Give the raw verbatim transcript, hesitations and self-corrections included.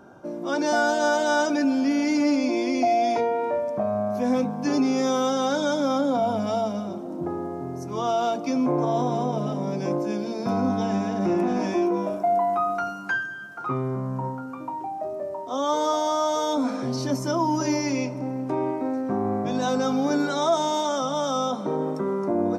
أنا من لي في هالدنيا سواك طالت الغيبة. آه شسوي بالألم والآه